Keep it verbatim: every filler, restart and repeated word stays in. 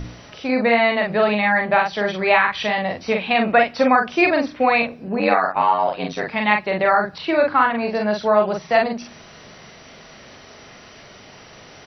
Cuban billionaire investors' reaction to him. But to Mark Cuban's point, we are all interconnected. There are two economies in this world with seventeen